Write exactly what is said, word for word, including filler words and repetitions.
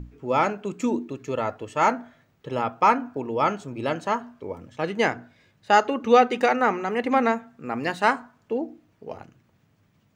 ribuan, tujuh, tujuh ratusan, delapan, puluhan, sembilan satuan. Selanjutnya, satu, dua, tiga, enam. enam-nya di mana? enam-nya satuan.